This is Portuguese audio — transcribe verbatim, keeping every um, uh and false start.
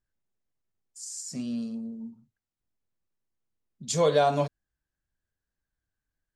Sim. De olhar no